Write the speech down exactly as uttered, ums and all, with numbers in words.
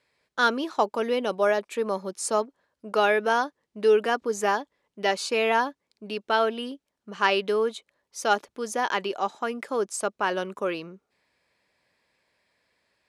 আমি সকলোৱে নৱৰাত্ৰি মহোৎসৱ, গৰবা, দুৰ্গা পূজা, দশেৰা, দীপাৱলী, ভাই দুজ, ষঠ পূজা আদি অসংখ্য উৎসৱ পালন কৰিম।